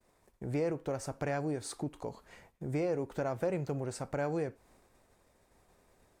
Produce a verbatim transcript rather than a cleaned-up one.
Vieru, ktorá sa prejavuje v skutkoch. Vieru, ktorá, verím tomu, že sa prejavuje